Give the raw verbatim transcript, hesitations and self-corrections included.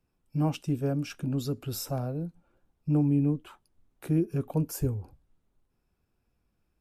Nós tivemos que nos apressar no minuto que aconteceu.